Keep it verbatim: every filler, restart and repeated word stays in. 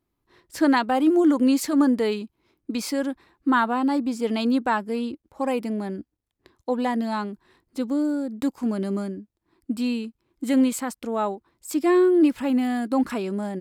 सोनाबारि मुलुगनि सोमोन्दै बिसोर माबा नायबिजिरनायनि बागै फरायदोंमोन, अब्लानो आं जोबोद दुखु मोनोमोन दि जोंनि शास्त्रआव सिगांनिफ्रायनो दंखायोमोन।